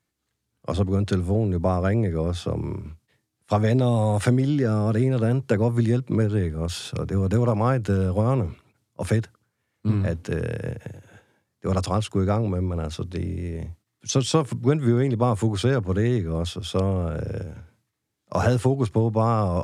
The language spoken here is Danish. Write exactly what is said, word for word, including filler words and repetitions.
Og så begyndte telefonen jo bare at ringe, ikke også, som fra venner og familier og det ene og det andet, der godt ville hjælpe med det, ikke også. Og det var, det var da meget uh, rørende og fedt, mm. at uh, det var der træt skulle i gang med, men altså det... Så, så begyndte vi jo egentlig bare at fokusere på det, ikke også, og så... Uh, og havde fokus på bare